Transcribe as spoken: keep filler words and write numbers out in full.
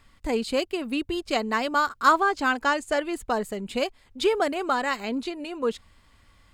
થઈ છે કે વીપી ચેન્નાઈમાં આવા જાણકાર સર્વિસ પર્સન છે, જે મને મારા એન્જિનની મુશ્